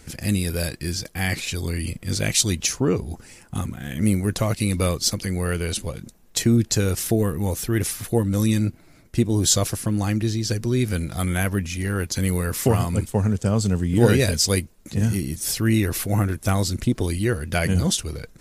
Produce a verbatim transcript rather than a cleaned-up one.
if any of that is actually is actually true. Um, I mean, we're talking about something where there's what two to four, well, three to four million people who suffer from Lyme disease, I believe, and on an average year, it's anywhere from like four hundred thousand every year. Well, yeah, it's like yeah. three or four hundred thousand people a year are diagnosed yeah. with it.